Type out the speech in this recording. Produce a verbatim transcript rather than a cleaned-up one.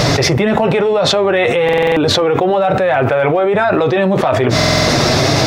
Si tienes cualquier duda sobre, el, sobre cómo darte de alta del webinar, lo tienes muy fácil.